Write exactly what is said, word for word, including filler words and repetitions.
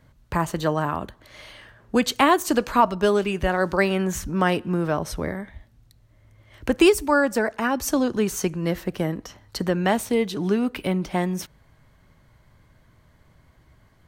passage aloud, which adds to the probability that our brains might move elsewhere. But these words are absolutely significant to the message Luke intends.